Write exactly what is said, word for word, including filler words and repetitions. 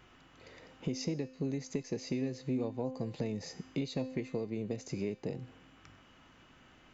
He said the police takes a serious view of all complaints, each of which will be investigated.